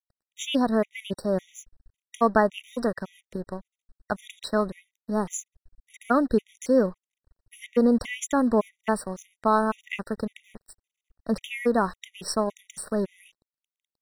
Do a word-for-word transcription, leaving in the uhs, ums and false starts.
She had heard tales told by the older people of children, yes, grown people too, been enticed on board vessels far off African coasts and carried off to be sold into slavery.